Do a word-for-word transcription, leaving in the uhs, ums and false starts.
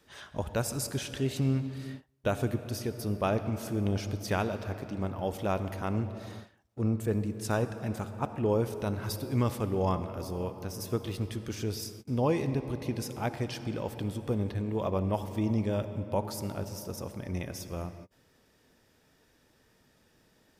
Auch das ist gestrichen. Dafür gibt es jetzt so einen Balken für eine Spezialattacke, die man aufladen kann. Und wenn die Zeit einfach abläuft, dann hast du immer verloren. Also das ist wirklich ein typisches, neu interpretiertes Arcade-Spiel auf dem Super Nintendo, aber noch weniger in Boxen, als es das auf dem N E S war.